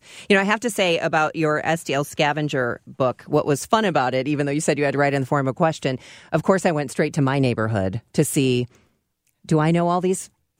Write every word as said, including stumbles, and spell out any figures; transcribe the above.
You know, I have to say about your S T L scavenger book, what was fun about it, even though you said you had to write in the form of a question, of course, I went straight to my neighborhood to see, do I know all these